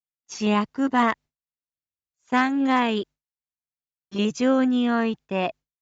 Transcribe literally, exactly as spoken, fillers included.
役場、さんがい、議場において、